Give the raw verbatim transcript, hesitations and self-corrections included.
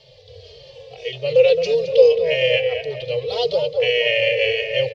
Il valore aggiunto è appunto da un lato è, è